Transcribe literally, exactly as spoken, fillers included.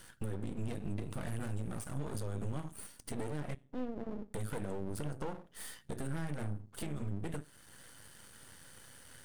người bị nghiện điện thoại hay là nghiện mạng xã hội rồi, đúng không? Thì đấy là em cái khởi đầu rất là tốt. Cái thứ hai là khi mà mình biết được